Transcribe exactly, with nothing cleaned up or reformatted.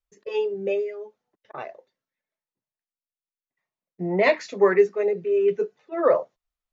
a male child. Next word is going to be the plural.